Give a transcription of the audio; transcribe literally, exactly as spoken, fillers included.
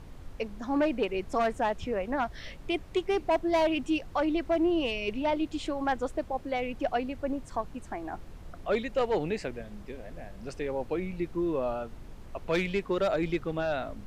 एकदमै धेरै चर्चा थियो होइन। त्यत्तिकै पपुल्यारिटी अहिले पनि रियालिटी सोमा जस्तै पपुल्यारिटी अहिले पनि छ कि छैन? अहिले त अब हुनै सक्दैन त्यो होइन। जस्तै अब पहिलेको पहिलेको र अहिलेकोमा